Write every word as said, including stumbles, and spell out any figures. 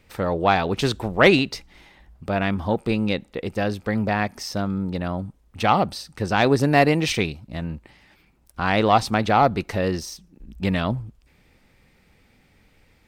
for a while, which is great. But I'm hoping it, it does bring back some, you know, jobs, because I was in that industry and I lost my job because, you know,